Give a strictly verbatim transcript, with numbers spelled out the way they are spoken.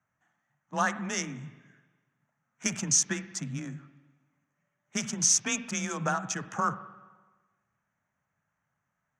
like me, he can speak to you. He can speak to you about your purpose.